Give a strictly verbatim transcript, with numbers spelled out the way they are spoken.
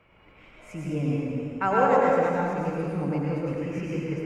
Si bien ahora que estamos en estos momentos difíciles